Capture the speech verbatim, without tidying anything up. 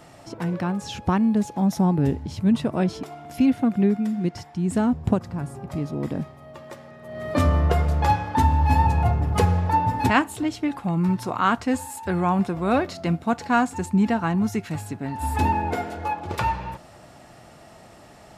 Ein ganz spannendes Ensemble. Ich wünsche euch viel Vergnügen mit dieser Podcast-Episode. Herzlich willkommen zu Artists Around the World, dem Podcast des Niederrhein Musikfestivals.